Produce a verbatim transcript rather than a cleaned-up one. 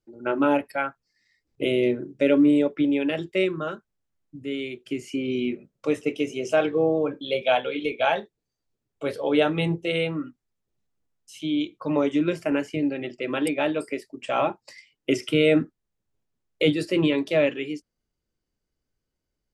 una marca, eh, pero mi opinión al tema de que si, pues de que si es algo legal o ilegal, pues obviamente, si como ellos lo están haciendo en el tema legal, lo que escuchaba es que ellos tenían que haber registrado